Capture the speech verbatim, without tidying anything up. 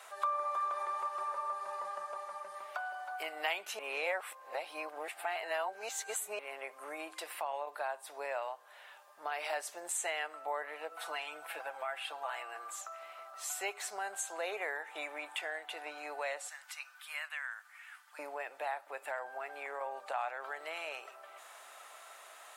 In nineteen eighty, he was now we and agreed to follow God's will. My husband Sam boarded a plane for the Marshall Islands. Six months later, he returned to the U S and together we went back with our one-year-old daughter Renee.